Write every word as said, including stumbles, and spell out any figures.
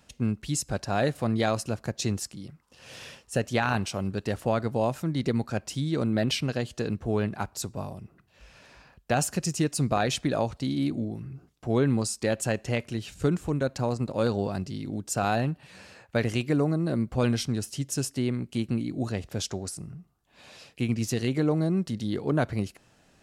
Peace-Partei von Jaroslaw Kaczynski. Seit Jahren schon wird ihr vorgeworfen, die Demokratie und Menschenrechte in Polen abzubauen. Das kritisiert zum Beispiel auch die E U. Polen muss derzeit täglich fünfhunderttausend Euro an die E U zahlen, weil Regelungen im polnischen Justizsystem gegen E U-Recht verstoßen. Gegen diese Regelungen, die die Unabhängigkeit